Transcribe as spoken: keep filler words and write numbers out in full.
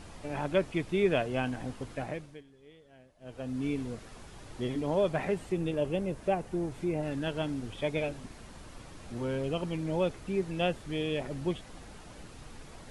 حاجات كتيرة يعني كنت أحب ال- إيه أغني له، لأن هو بحس إن الأغاني بتاعته فيها نغم وشجن، ورغم إن هو كتير ناس بيحبوش